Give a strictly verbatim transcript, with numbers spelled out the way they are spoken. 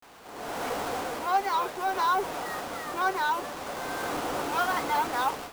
No, no, no, no, no, no, no, no, no.